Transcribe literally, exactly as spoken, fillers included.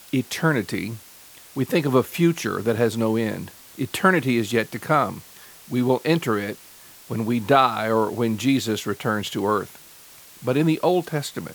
eternity, we think of a future that has no end. Eternity is yet to come. We will enter it when we die or when Jesus returns to earth. But in the Old Testament,